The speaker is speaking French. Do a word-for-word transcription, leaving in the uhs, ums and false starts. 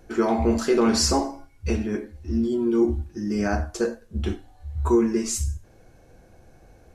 Le plus rencontré dans le sang est le linoléate de cholestéryl.